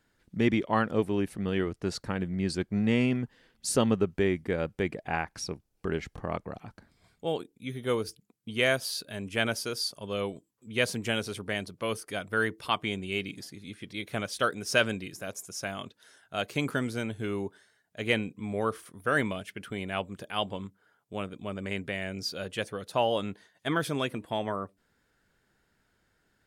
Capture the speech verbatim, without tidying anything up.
maybe aren't overly familiar with this kind of music, name some of the big uh, big acts of British prog rock. Well, you could go with Yes and Genesis, although Yes and Genesis are bands that both got very poppy in the eighties. If you, you kind of start in the seventies, that's the sound. Uh, King Crimson, who, again, morph very much between album to album, one of the, one of the main bands, uh, Jethro Tull, and Emerson, Lake and Palmer.